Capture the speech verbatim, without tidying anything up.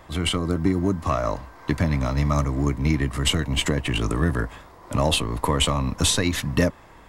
or so there'd be a wood pile, depending on the amount of wood needed for certain stretches of the river, and also, of course, on a safe depth.